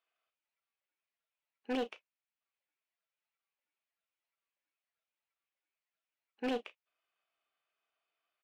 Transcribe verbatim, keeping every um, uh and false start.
Mick, Mick.